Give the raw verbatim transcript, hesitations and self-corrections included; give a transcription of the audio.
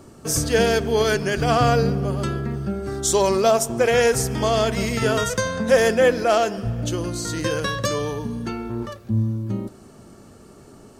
Llevo en el alma, son las tres Marías en el ancho cielo.